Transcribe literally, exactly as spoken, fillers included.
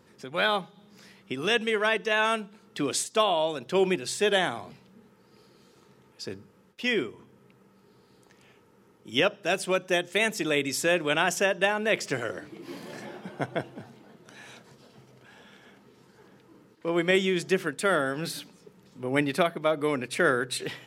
He said, well, he led me right down to a stall and told me to sit down. I said, pew. Yep, that's what that fancy lady said when I sat down next to her. Well, we may use different terms, but when you talk about going to church,